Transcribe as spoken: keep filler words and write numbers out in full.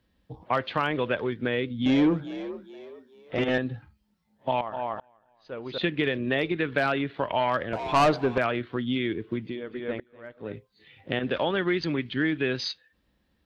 our triangle that we've made, U and R. So we should get a negative value for R and a positive value for U if we do everything correctly. And the only reason we drew this